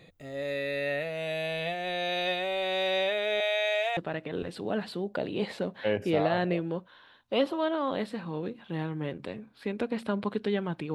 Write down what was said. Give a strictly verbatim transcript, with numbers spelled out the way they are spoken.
Eh... Para que le suba el azúcar y eso, y el Exacto. ánimo. Es bueno ese hobby, realmente. Siento que está un poquito llamativo.